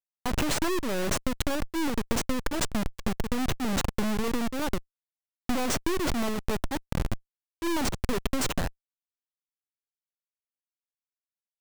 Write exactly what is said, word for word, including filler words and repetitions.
After some years, the church moved the same custom to the interest in wood and water, and as he was more protected, he must preach his church.